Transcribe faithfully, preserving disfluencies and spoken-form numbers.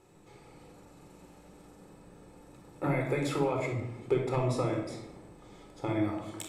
Alright, thanks for watching. Big Tom Science, signing off.